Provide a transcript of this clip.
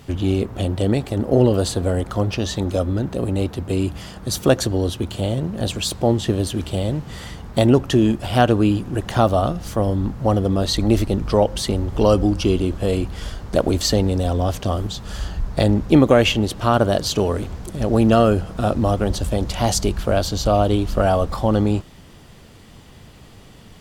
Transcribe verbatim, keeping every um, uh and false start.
Year pandemic, and all of us are very conscious in government that we need to be as flexible as we can, as responsive as we can, and look to how do we recover from one of the most significant drops in global G D P that we've seen in our lifetimes. And immigration is part of that story. We know uh, migrants are fantastic for our society, for our economy.